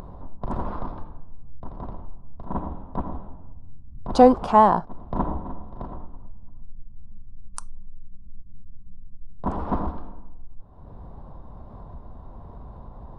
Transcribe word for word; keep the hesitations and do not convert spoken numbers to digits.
Don't care.